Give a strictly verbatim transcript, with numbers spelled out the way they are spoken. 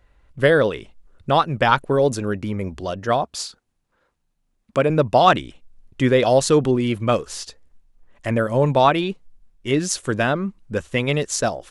Verily, not in backworlds and redeeming blood drops, but in the body do they also believe most, and their own body is, for them, the thing in itself.